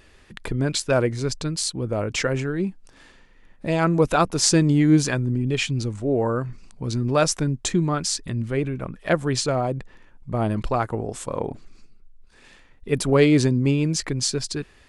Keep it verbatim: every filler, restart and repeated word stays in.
It commenced that existence without a treasury, and without the sinews and the munitions of war, was in less than two months invaded on every side by an implacable foe. Its ways and means consisted